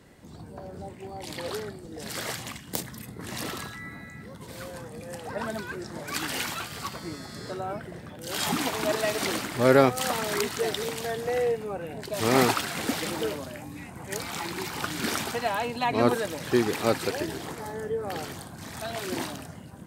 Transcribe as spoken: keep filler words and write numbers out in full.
ഓരോ हाँ ठीक है अच्छा ठीक है।